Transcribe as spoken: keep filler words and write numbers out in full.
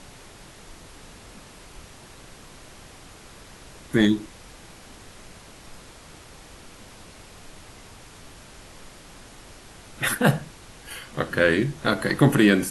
Sim. Ok, ok, compreendo.